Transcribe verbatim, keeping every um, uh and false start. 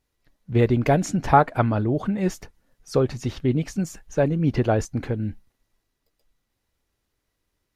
Wer den ganzen Tag am Malochen ist, sollte sich wenigstens seine Miete leisten können.